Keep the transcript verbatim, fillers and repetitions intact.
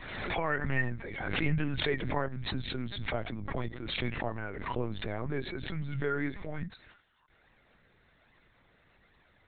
Department, they got into the State Department systems, in fact, to the point that the State Department had to close down their systems at various points.